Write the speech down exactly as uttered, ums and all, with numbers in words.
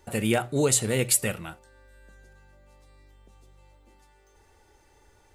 Batería U S B externa.